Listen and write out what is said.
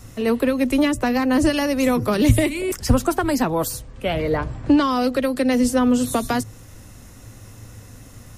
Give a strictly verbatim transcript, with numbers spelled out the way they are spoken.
Eu creo que tiña hasta ganas ela de vir ao cole. Se vos costa máis a vos que a ela? No, eu creo que necesitamos os papás.